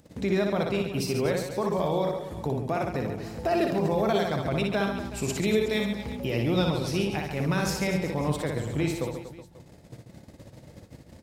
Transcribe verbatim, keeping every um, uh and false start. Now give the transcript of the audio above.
utilidad para ti, y si lo es, por favor, compártelo. Dale por favor a la campanita, suscríbete y ayúdanos así a que más gente conozca a Jesucristo.